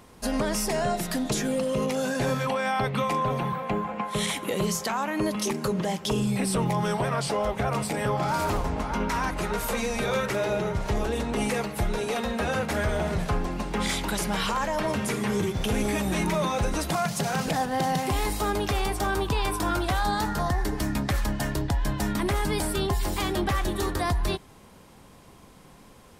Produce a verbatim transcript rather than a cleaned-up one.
My self-control everywhere I go. Yeah, you're starting to trickle back in. It's a moment when I show up, God, I'm saying wow. I can feel your love pulling me up from the underground. Cross my heart, I won't do it again. We could be more than just part-time lovers. Dance for me, dance for me, dance for me, oh, oh. I never seen anybody do that thing.